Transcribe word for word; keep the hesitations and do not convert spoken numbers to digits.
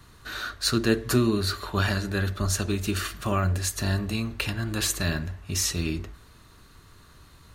so that those who has the responsibility for understanding can understand, he said.